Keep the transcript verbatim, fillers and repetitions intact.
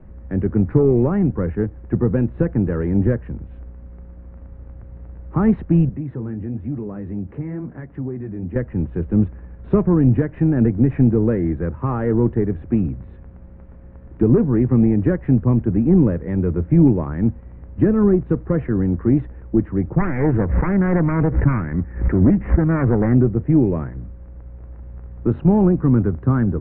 and to control line pressure to prevent secondary injections. High-speed diesel engines utilizing cam-actuated injection systems suffer injection and ignition delays at high rotative speeds. Delivery from the injection pump to the inlet end of the fuel line generates a pressure increase which requires a finite amount of time to reach the nozzle end of the fuel line. The small increment of time